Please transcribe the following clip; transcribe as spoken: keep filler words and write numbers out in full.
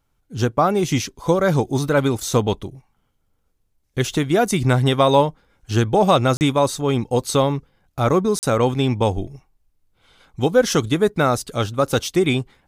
že Pán Ježiš chorého uzdravil v sobotu. Ešte viac ich nahnevalo, že Boha nazýval svojím otcom a robil sa rovným Bohu. Vo veršoch devätnásť až dvadsaťštyri